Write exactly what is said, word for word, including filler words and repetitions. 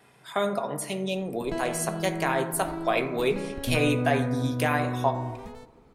香港菁英會第十一屆執委會暨第二屆學